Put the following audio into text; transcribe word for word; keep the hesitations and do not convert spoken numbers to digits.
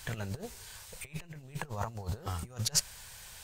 மீட்டர்லேருந்து eight hundred metre வரும்போது you are just